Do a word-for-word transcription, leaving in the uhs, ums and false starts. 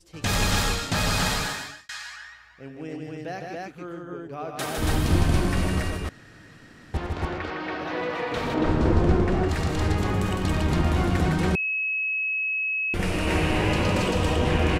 take it. And when, when back, back heard what God did,